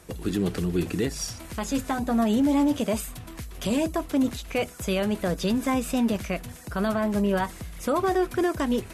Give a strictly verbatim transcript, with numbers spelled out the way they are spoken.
藤本信之です。アシスタントの飯村美希です。経営トップに聞く強みと人材戦略。この番組は相場の福の神